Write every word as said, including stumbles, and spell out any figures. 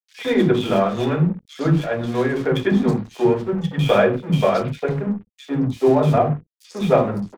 Fehlende Planungen durch eine neue Verbindungskurve die beiden Bahnstrecken in Dornach zusammen.